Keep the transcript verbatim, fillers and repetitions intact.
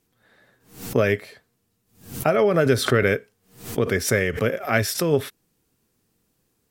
like, I don't want to discredit what they say, but I still